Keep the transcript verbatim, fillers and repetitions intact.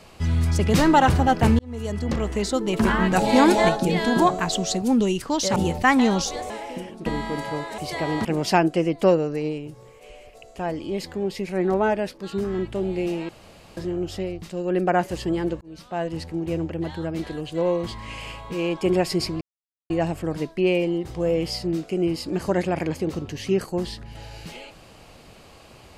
Se quedó embarazada también mediante un proceso de fecundación de quien tuvo a su segundo hijo a diez años. Me encuentro físicamente rebosante de todo, de tal, y es como si renovaras pues un montón de, no sé, todo el embarazo soñando con mis padres que murieron prematuramente los dos, eh, tienes la sensibilidad a flor de piel, pues tienes, mejoras la relación con tus hijos.